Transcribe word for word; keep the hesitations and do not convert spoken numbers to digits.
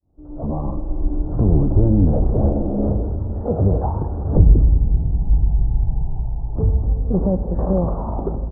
那么，杜鹃的嫌疑谁最大？你再几说好。